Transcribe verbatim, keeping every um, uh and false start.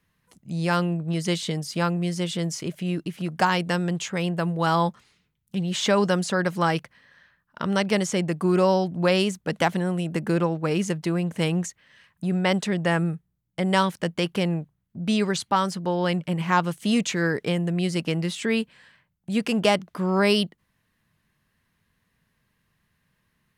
young musicians, young musicians, if you if you guide them and train them well and you show them sort of like, I'm not going to say the good old ways, but definitely the good old ways of doing things, you mentor them enough that they can be responsible and, and have a future in the music industry, you can get great